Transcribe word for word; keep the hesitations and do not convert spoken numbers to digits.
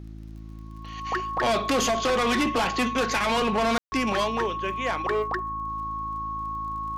त्यो सक्छ रघुजी प्लास्टिकको चामल बनाउन यति महँगो हुन्छ कि हाम्रो